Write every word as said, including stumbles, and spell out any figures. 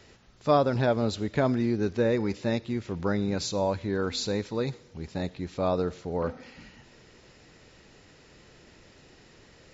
Father in heaven, as we come to you today, we thank you for bringing us all here safely. We thank you, Father, for